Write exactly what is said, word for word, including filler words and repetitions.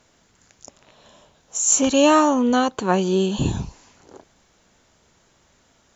сериал на твоей